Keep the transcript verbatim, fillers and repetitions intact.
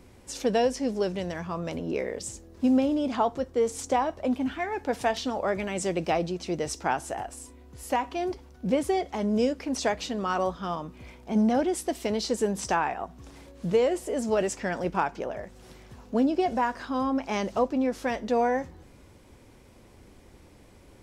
For those who've lived in their home many years, you may need help with this step and can hire a professional organizer to guide you through this process. Second, visit a new construction model home and notice the finishes and style. This is what is currently popular. When you get back home and open your front door,